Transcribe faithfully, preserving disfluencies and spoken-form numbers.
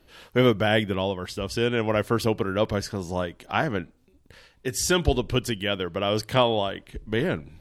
we have a bag that all of our stuff's in. And when I first opened it up, I was like, I haven't, it's simple to put together, but I was kind of like, man,